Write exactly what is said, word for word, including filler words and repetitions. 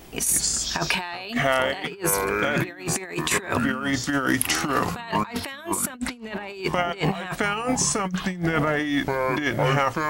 Okay? Okay. That is very, very true. Very, very true. But I found something that I but didn't have. I found something that I didn't have